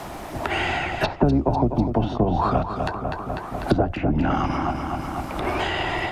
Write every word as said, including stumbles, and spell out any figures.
Jste-li ochotní poslouchat, začínám.